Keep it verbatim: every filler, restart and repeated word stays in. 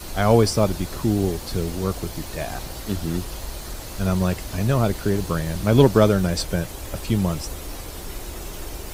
I always thought it'd be cool to work with your dad. Mm-hmm. And I'm like, I know how to create a brand. My little brother and I spent a few months